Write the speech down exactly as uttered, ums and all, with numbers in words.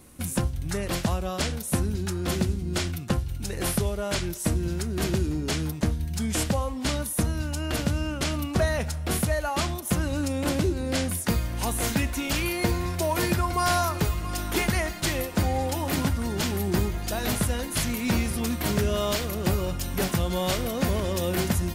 Ne ararsın, ne sorarsın, düşman mısın be selamsız? Hasretin boynuma kelepçe oldu, ben sensiz uykuya yatamam artık.